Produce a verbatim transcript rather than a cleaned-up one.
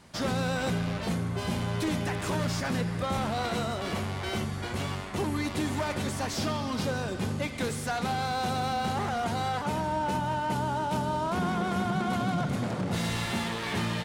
Je, tu t'accroches à mes pas. Oui, tu vois que ça change et que ça va.